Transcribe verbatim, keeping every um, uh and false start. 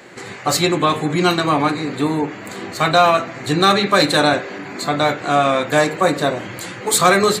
ਅਸੀਂ ਇਹਨੂੰ ਬਾਖੂਬੀ ਨਾਲ ਨਿਭਾਵਾਂਗੇ। ਜੋ ਸਾਡਾ ਜਿੰਨਾ ਵੀ ਭਾਈਚਾਰਾ ਹੈ, ਸਾਡਾ ਗਾਇਕ ਭਾਈਚਾਰਾ, ਉਹ ਸਾਰਿਆਂ ਨੂੰ